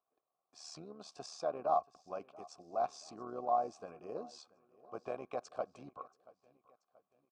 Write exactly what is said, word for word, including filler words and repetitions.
seems to set it up like it's less serialized than it is, but then it gets cut deeper.